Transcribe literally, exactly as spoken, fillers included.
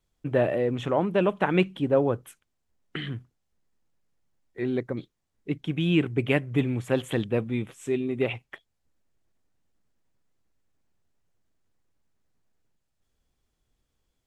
ده آه، مش العمدة اللي هو بتاع مكي دوت. اللي كان الكبير، بجد المسلسل ده بيفصلني ضحك.